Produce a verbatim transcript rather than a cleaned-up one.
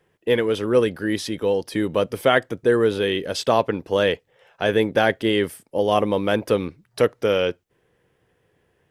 and it was a really greasy goal too. But the fact that there was a, a stop and play, I think that gave a lot of momentum, took the